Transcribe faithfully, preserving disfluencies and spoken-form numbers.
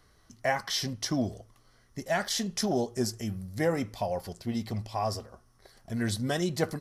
Action Tool. The Action Tool is a very powerful three D compositor, and there's many different